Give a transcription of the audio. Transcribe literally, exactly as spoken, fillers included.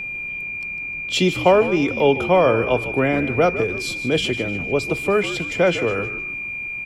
Chief Harvey O. Carr of Grand Rapids, Michigan was the first treasurer.